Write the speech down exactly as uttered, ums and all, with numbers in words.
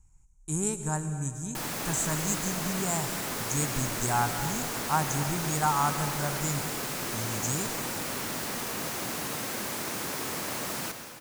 एह् गल्ल मिगी तसल्ली दिंदी ऐ जे विद्यार्थी अजें बी मेरा आदर करदे न, की जे